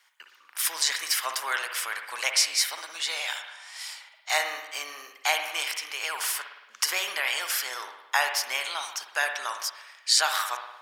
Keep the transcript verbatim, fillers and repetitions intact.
voelde zich niet verantwoordelijk voor de collecties van de musea. En in eind negentiende eeuw verdween er heel veel uit Nederland. Het buitenland zag wat